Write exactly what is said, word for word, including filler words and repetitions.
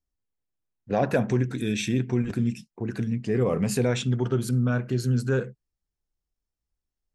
Zaten poli, e, şehir poliklinik, poliklinikleri var. Mesela şimdi burada bizim merkezimizde